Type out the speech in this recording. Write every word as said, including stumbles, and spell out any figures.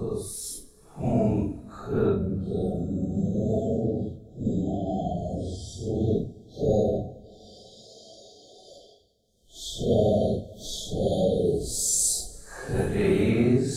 spun cât de mult mi-ajută ceea ce-ai scris.